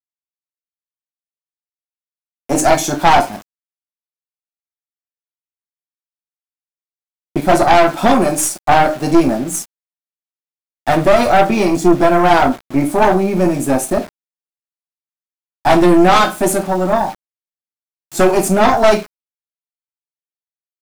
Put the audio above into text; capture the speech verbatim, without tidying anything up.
It's extra cosmic. Because our opponents are the demons, and they are beings who've been around before we even existed, and they're not physical at all. So it's not like